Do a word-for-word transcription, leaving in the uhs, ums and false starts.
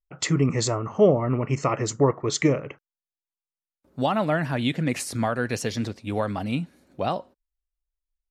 tooting his own horn when he thought his work was good. Want to learn how you can make smarter decisions with your money? Well,